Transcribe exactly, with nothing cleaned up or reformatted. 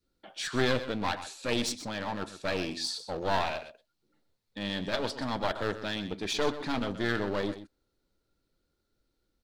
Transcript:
trip and like face plant on her face a lot. And that was kind of like her thing, but the show kind of veered away